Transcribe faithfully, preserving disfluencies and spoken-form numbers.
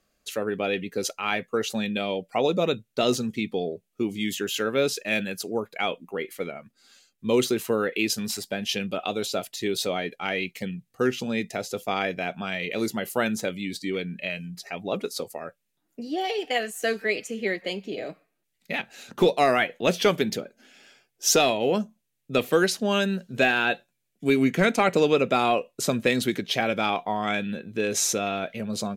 for everybody, because I personally know probably about a dozen people who've used your service and it's worked out great for them, mostly for A S I N suspension, but other stuff too. So I, I can personally testify that my, at least my friends have used you and, and have loved it so far. Yay. That is so great to hear. Thank you. Yeah, cool. All right, let's jump into it. So the first one that we, we kind of talked a little bit about some things we could chat about on this uh, Amazon